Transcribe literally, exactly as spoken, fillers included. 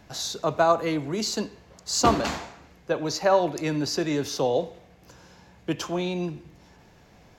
about a recent summit that was held in the city of Seoul between